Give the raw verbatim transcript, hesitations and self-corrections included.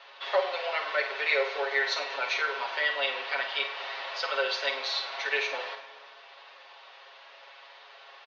probably won't ever make a video for here. It's something I've shared with my family, and we kind of keep some of those things traditional.